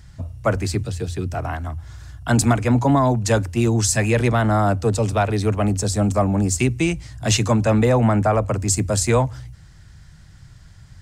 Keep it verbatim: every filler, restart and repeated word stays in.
participació ciutadana. Ens marquem com a objectiu seguir arribant a tots els barris i urbanitzacions del municipi, així com també augmentar la participació